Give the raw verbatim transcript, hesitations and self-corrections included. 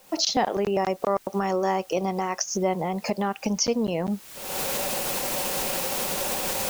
Fortunately, I broke my leg in an accident and could not continue.